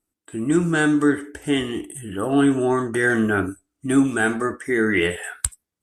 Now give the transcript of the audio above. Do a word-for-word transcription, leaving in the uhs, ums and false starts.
The new member's pin is only worn during the new member period.